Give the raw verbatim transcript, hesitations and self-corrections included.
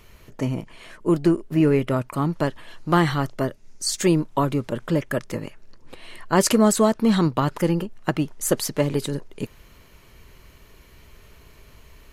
हैं Urdu V O ए dot com पर बाएं हाथ पर स्ट्रीम ऑडियो पर क्लिक करते हुए। आज के मौज़ूआत में हम बात करेंगे, अभी सबसे पहले जो एक